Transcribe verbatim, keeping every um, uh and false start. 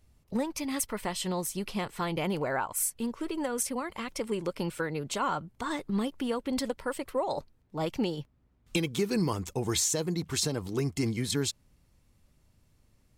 LinkedIn has professionals you can't find anywhere else, including those who aren't actively looking for a new job, but might be open to the perfect role, like me. In a given month, over seventy percent of LinkedIn users